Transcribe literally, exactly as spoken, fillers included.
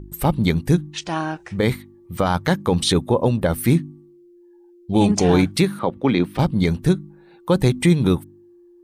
Pháp nhận thức, Beck và các cộng sự của ông đã viết, nguồn cội triết học của liệu pháp nhận thức có thể truy ngược